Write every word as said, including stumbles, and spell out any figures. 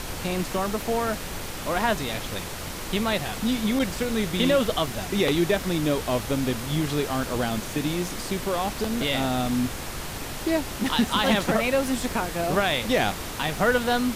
Kane Storm before? Or has he actually? He might have. You, you would certainly be... He knows of them. Yeah, you definitely know of them. They usually aren't around cities super often. Yeah. Um, yeah. I, I like have tornadoes in Chicago. Right. Yeah. I've heard of them.